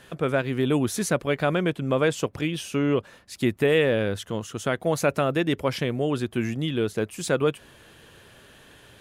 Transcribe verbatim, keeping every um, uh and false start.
peuvent arriver là aussi. Ça pourrait quand même être une mauvaise surprise sur ce qui était, euh, ce, qu'on, ce à quoi on s'attendait des prochains mois aux États-Unis. Là. Là-dessus, ça doit être...